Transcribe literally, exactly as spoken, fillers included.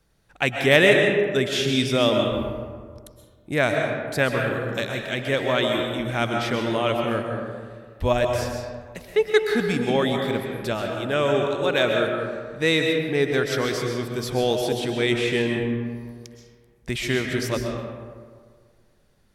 I get it. Like, she's, um, yeah, it's Amber Heard. I, I, I get why you, you haven't shown a lot of her, but I think there could be more you could have done. You know, whatever. They've made their choices with this whole situation. They should have just let them.